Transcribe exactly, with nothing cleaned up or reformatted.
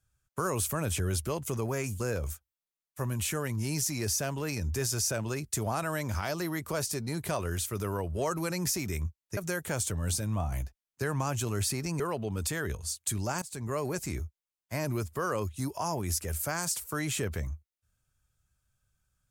Burrow's furniture is built for the way you live. From ensuring easy assembly and disassembly to honoring highly requested new colors for their award-winning seating, they have their customers in mind. Their modular seating, durable materials to last and grow with you. And with Burrow, you always get fast, free shipping.